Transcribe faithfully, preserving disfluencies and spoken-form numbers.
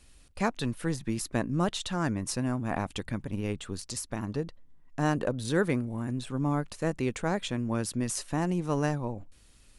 Captain Frisbee spent much time in Sonoma after Company H was disbanded, and observing ones remarked that the attraction was Miss Fanny Vallejo.